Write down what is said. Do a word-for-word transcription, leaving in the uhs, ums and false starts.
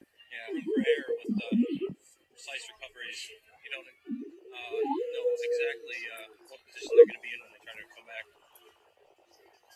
Yeah, rare with the precise recoveries. You don't uh, know exactly uh, what position they're going to be in when they try to come back.